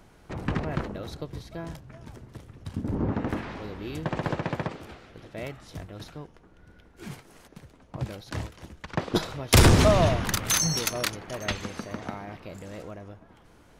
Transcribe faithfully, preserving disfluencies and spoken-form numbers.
Why I no scope this guy? For the view? For the feds? I no scope. Oh no scope. Watch it. Oh! Dude, if I would hit that, I would just say, alright, I can't do it, whatever.